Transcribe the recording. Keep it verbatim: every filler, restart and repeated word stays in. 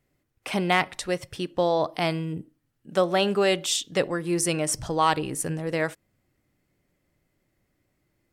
connect with people, and the language that we're using is Pilates, and they're there.